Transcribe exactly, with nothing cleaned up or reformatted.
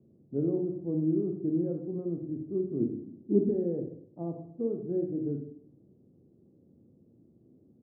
με λόγους πονηρούς και μη αρκούμενους εις τούτους, ούτε αυτός δέχεται